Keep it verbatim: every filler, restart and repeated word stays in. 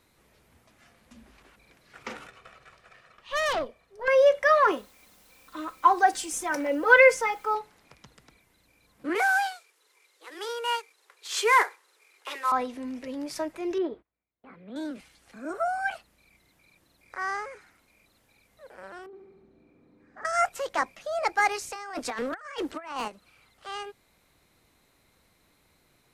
Hey, where are you going? Uh, I'll let you sit on my motorcycle. Really? You mean it? Sure. And I'll even bring you something to eat. You mean food? Uh, um, I'll take a peanut butter sandwich on rye bread. And